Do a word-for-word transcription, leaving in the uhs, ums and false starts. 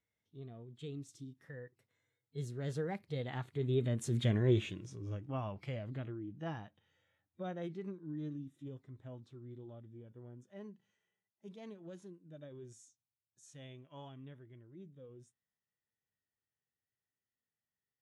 you know, James T. Kirk is resurrected after the events of Generations. I was like, wow, okay, I've got to read that. But I didn't really feel compelled to read a lot of the other ones. And again, it wasn't that I was saying, oh, I'm never going to read those.